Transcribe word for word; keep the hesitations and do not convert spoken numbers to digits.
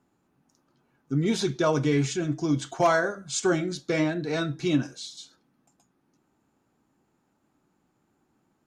The music delegation includes choir, strings, band, and pianists.